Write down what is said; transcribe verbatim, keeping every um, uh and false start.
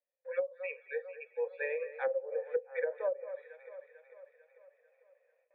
Son simples y poseen árboles respiratorios.